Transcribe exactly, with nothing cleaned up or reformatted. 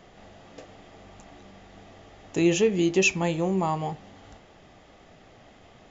ты же видишь мою маму